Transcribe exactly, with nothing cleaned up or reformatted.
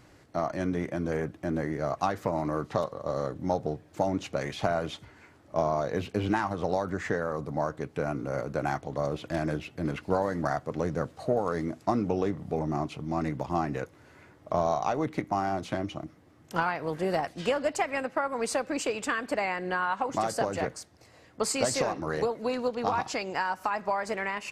uh, in the in the in the uh, iPhone or t uh, mobile phone space has uh, is, is now has a larger share of the market than uh, than Apple does, and is and is growing rapidly. They're pouring unbelievable amounts of money behind it. Uh, I would keep my eye on Samsung. All right, we'll do that. Gil, good to have you on the program. We so appreciate your time today on a uh, host my of subjects. Pleasure. We'll see you Thanks soon. A lot, Maria. We'll, we will be uh-huh. watching uh, Five Bars International.